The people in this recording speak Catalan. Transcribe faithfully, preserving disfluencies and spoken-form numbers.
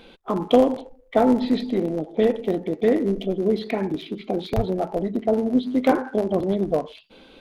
Amb tot, cal insistir en el fet que el P P introdueix canvis substancials en la política lingüística el dos mil dos.